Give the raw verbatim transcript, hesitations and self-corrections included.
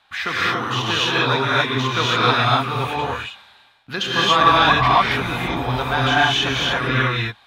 Sugar was still regularly spilling onto the floors. This provided an opportunity for the mass necessary